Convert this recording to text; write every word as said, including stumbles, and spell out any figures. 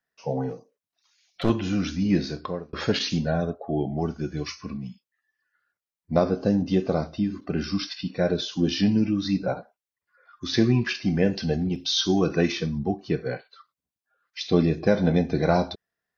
com ele. Todos os dias acordo fascinada com o amor de Deus por mim. Nada tenho de atrativo para justificar a sua generosidade. O seu investimento na minha pessoa deixa-me boquiaberto. Estou-lhe eternamente grato